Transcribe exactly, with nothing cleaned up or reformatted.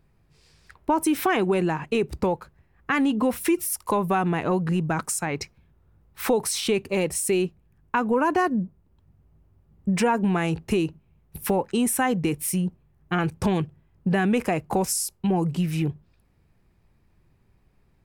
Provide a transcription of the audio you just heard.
But e fine wella, Abe talk, and e go fit cover my ugly backside. Folks shake head say, I go rather drag my tay for inside dirty and turn than make I cost more give you.